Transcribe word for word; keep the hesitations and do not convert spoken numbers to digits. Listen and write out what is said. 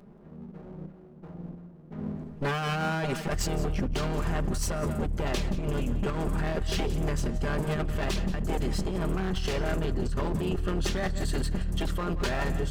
Nah, you're flexing what you don't have, what's up with that? You know you don't have shit, and that's a goddamn fact. I didn't stand on my shit, I made this whole beat from scratch. This is just fun, Brad.